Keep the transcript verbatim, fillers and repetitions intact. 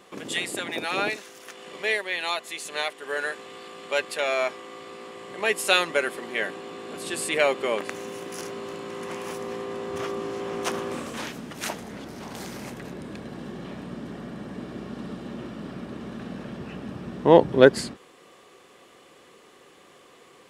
of a J seventy-nine. We may or may not see some afterburner, but uh, it might sound better from here. Let's just see how it goes. Oh, let's